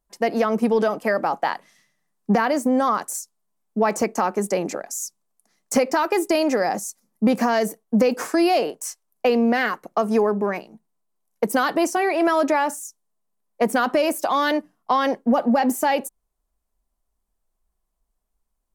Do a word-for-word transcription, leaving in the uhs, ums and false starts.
that young people don't care about that. That is not why TikTok is dangerous. TikTok is dangerous because they create a map of your brain. It's not based on your email address. It's not based on, on what websites